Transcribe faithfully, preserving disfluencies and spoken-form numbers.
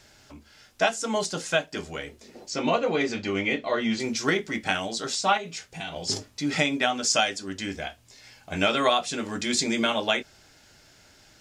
That's the most effective way. Some other ways of doing it are using drapery panels or side panels to hang down the sides that would do that. Another option of reducing the amount of light